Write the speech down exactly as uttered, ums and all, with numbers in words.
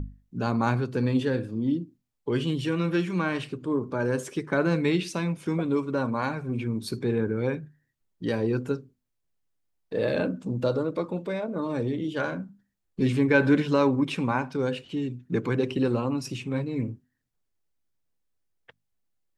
Da Marvel também já vi. Hoje em dia eu não vejo mais, que, pô, parece que cada mês sai um filme novo da Marvel, de um super-herói. E aí eu tô. É, não tá dando pra acompanhar, não. Aí já. Os Vingadores lá, o Ultimato, eu acho que depois daquele lá eu não assisti mais nenhum.